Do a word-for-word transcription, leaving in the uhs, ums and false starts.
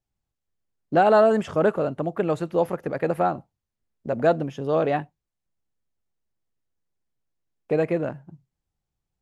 لا لا لا، دي مش خارقه، ده انت ممكن لو سبت ضوافرك تبقى كده فعلا. ده بجد مش هزار يعني. كده كده.